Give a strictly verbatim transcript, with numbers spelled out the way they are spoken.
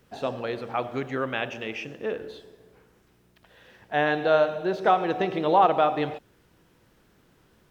some ways of how good your imagination is. And uh, this got me to thinking a lot about the importance